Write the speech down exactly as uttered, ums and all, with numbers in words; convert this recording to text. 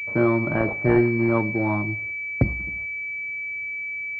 film as Harry Neil Blum.